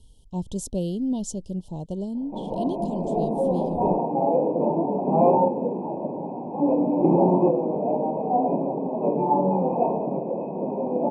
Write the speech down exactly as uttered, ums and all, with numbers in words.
After Spain, my second fatherland, any country of free Europe.